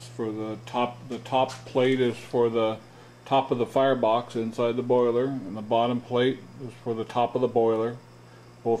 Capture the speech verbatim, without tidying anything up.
For the top, the top plate is for the top of the firebox inside the boiler, and the bottom plate is for the top of the boiler.